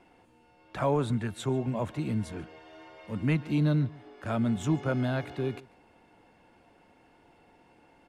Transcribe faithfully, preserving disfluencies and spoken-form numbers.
Tausende zogen auf die Insel. Und mit ihnen kamen Supermärkte,